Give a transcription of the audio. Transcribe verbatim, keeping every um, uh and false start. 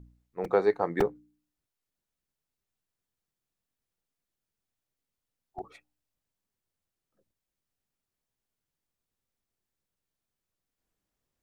Nunca se cambió. Uy,